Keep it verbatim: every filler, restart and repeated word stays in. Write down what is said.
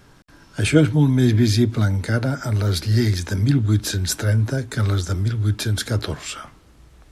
Això és molt més visible encara en les lleis de mil vuit-cents trenta que en les de mil vuit-cents catorze.